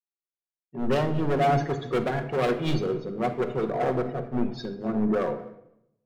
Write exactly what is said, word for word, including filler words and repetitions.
And then he would ask us to go back to our easels and replicate all the techniques in one go.